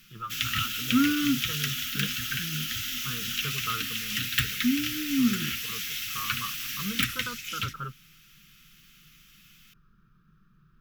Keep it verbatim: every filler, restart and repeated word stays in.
にばんかなと思って一緒に、はい、行ったことあると思うんですけど、そういうところとか、まあアメリカだったらカル